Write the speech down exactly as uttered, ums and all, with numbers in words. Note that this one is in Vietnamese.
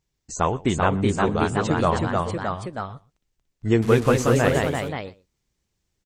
sáu tỷ năm như dự đoán trước đó. Nhưng với con số này,